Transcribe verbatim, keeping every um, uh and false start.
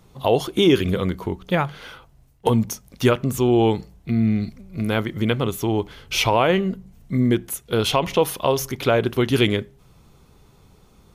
auch Eheringe angeguckt. Ja. Und die hatten so, mh, naja, wie, wie nennt man das, so Schalen mit äh, Schaumstoff ausgekleidet, weil die Ringe